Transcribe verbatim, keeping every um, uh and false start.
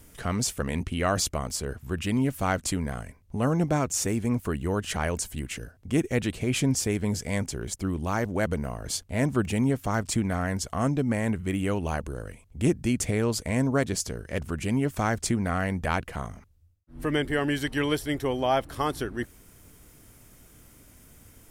comes from N P R sponsor Virginia five two nine. Learn about saving for your child's future. Get education savings answers through live webinars and Virginia five two nine's on-demand video library. Get details and register at virginia five two nine dot com. From N P R Music, you're listening to a live concert.